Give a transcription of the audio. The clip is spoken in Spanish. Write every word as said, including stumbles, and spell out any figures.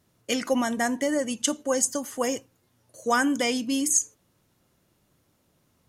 El comandante de dicho puesto fue Juan Davis.